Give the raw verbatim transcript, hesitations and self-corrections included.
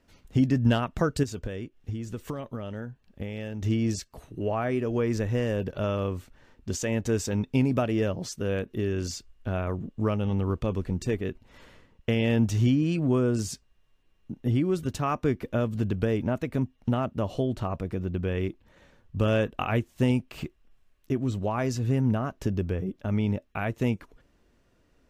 He did not participate. He's the front runner, and he's quite a ways ahead of DeSantis and anybody else that is uh, running on the Republican ticket. And he was he was the topic of the debate, not the not the whole topic of the debate, but I think it was wise of him not to debate. I mean, I think